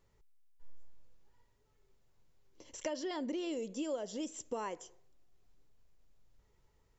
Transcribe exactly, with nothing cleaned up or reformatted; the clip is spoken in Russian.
скажи андрею иди ложись спать